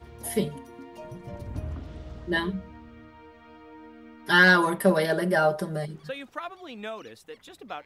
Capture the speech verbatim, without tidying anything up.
Enfim, né? Ah, Workaway é legal também. So you've probably noticed that just about